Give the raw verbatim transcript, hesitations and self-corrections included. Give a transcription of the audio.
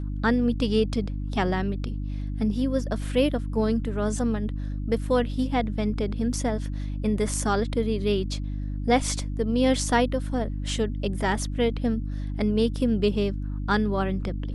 unmitigated calamity, and he was afraid of going to Rosamond before he had vented himself in this solitary rage, lest the mere sight of her should exasperate him and make him behave unwarrantably.